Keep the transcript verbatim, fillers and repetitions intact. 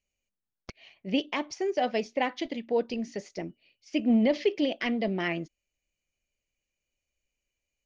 The absence of a structured reporting system significantly undermines